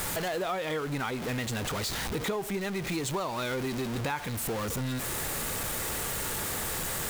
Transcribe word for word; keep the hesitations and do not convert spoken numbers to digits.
And I, I, you know, I, I mentioned that twice. The Kofi and M V P as well, or the, the, the back and forth. And